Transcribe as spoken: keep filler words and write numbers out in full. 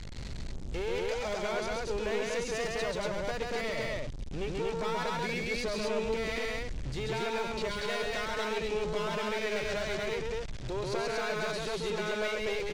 एक अगस्त उन्नीस सौ चौहत्तर के निकोबार द्वीप समूह के जिला मुख्यालय कार निकोबार में स्थित दोसर राजस्व जिला में